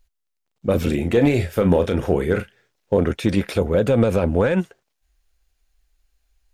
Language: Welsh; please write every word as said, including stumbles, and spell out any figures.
Mae flin gen i fy mod yn hwyr, ond wyt ti wedi clywed am y ddamwen?